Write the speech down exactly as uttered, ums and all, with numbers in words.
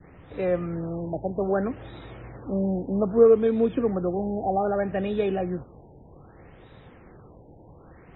eh, bastante bueno. Mm, no pude dormir mucho, me tocó al lado de la ventanilla y la ayuda.